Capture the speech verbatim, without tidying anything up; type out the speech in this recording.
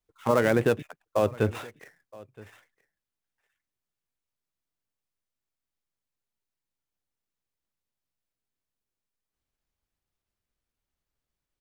اتفرج عليه تضحك تقعد تضحك.